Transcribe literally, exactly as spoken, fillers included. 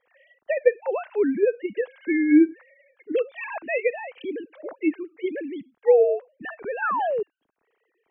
แต่เป็นเพราะว่าเขาเลือกที่จะซื้อรสชาติไหนก็ได้ที่มันถูกที่สุดที่มันมีโปรในเวลานั้น